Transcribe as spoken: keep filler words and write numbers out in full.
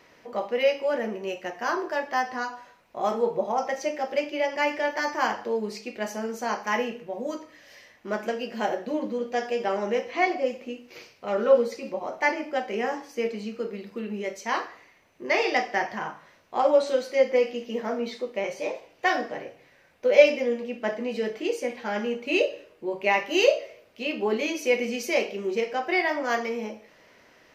कपड़े को रंगने का काम करता था और वो बहुत अच्छे कपड़े की रंगाई करता था। तो उसकी प्रशंसा तारीफ बहुत मतलब कि घर दूर दूर तक के गांव में फैल गई थी और लोग उसकी बहुत तारीफ करते। यह सेठ जी को बिल्कुल भी अच्छा नहीं लगता था और वो सोचते थे कि, कि हम इसको कैसे तंग करें। तो एक दिन उनकी पत्नी जो थी सेठानी थी, वो क्या की कि बोली सेठ जी से कि मुझे कपड़े रंगवाने हैं।